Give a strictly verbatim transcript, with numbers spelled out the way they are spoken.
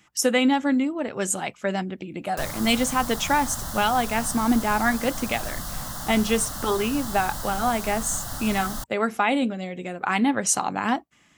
So they never knew what it was like for them to be together. And they just had to trust, well, I guess mom and dad aren't good together. And just believe that, well, I guess, you know, they were fighting when they were together. I never saw that.